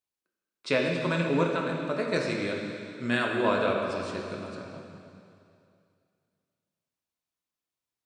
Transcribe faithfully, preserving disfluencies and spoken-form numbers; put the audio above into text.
Challenge को मैंने overcome है पता है कैसे किया? मैं वो आज आपके साथ शेयर करना चाहता हूँ।